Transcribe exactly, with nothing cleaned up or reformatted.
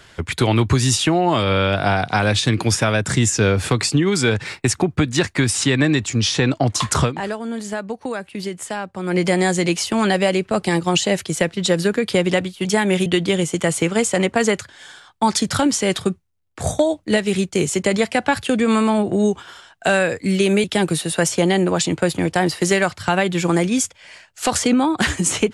plutôt en opposition euh, à, à la chaîne conservatrice Fox News. Est-ce qu'on peut dire que C N N est une chaîne anti-Trump ? Alors, on nous a beaucoup accusé de ça pendant les dernières élections. On avait à l'époque un grand chef qui s'appelait Jeff Zucker qui avait l'habitude de dire, un mérite de dire, et c'est assez vrai, ça n'est pas être anti-Trump, c'est être pro la vérité. C'est-à-dire qu'à partir du moment où Euh, les Américains, que ce soit C N N, The Washington Post, New York Times, faisaient leur travail de journaliste, forcément, c'est